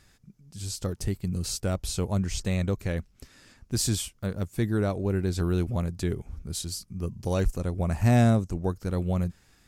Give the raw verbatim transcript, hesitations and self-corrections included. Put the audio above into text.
just start taking those steps. So understand, okay, this is, I, I've figured out what it is I really want to do. This is the, the life that I want to have, the work that I want to